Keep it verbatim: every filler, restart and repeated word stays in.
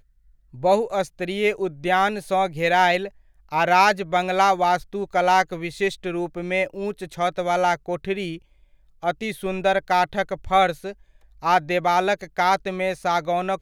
बहुस्तरीय उद्यानसँ घेरायल आ राज बङ्गला वास्तुकलाक विशिष्ट रूपमे ऊँच छतवला कोठरी, अति सुन्दर काठक फर्स आ देबालक कातमे सागौनक